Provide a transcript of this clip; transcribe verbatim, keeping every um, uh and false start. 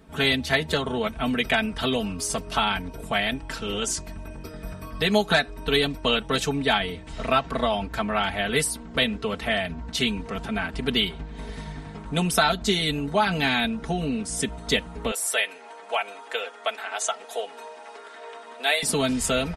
เครนใช้จรวดอเมริกันถล่มสะพานแคว้นเคิร์สก์เดโมแครตเตรียมเปิดประชุมใหญ่รับรองคามาลาแฮร์ริสเป็นตัวแทนชิงประธานาธิบดีหนุ่มสาวจีนว่างงานพุ่ง สิบเจ็ดเปอร์เซ็นต์ วันเกิดปัญหาสังคมในส่วนเสริม